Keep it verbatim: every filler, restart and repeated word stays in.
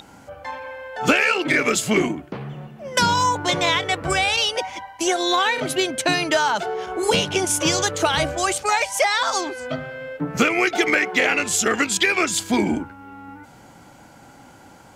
They'll give us food. No, Banana Brain. The alarm's been turned off. We can steal the Triforce for ourselves. Then we can make Ganon's servants give us food.